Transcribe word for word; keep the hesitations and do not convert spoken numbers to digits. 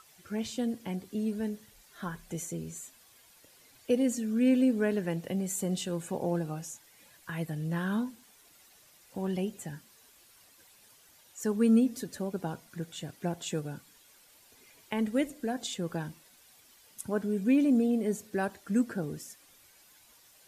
depression, and even heart disease. It is really relevant and essential for all of us, either now or later. So we need to talk about blood sugar. And with blood sugar, what we really mean is blood glucose.